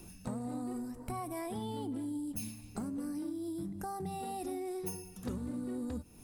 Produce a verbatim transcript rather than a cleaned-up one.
お互いに思い込める